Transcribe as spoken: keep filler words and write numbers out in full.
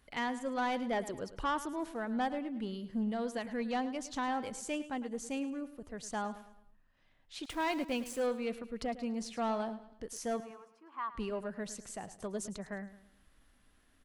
as delighted as it was possible for a mother to be who knows that her youngest child is safe under the same roof with herself. She tried to thank Sylvia for protecting Estrella, but Sylvia was too happy over her success to listen to her.